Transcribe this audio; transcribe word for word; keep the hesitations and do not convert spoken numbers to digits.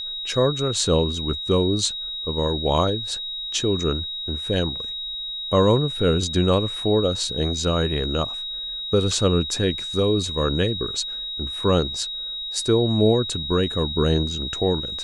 charge ourselves with those of our wives, children, and family. Our own affairs do not afford us anxiety enough. Let us undertake those of our neighbors and friends, still more to break our brains in torment.